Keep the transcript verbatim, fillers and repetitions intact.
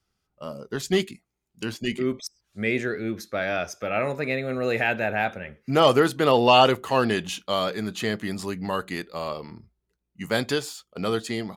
uh, they're sneaky. They're sneaky. Oops. Major oops by us, but I don't think anyone really had that happening. No, there's been a lot of carnage uh, in the Champions League market. Um, Juventus, another team,